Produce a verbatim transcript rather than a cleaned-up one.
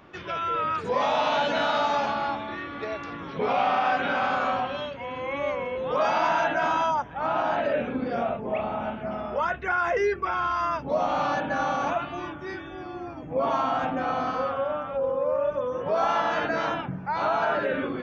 Bwana, Bwana, Bwana, haleluya Bwana. Wataimba Bwana, Bwana, Bwana, haleluya.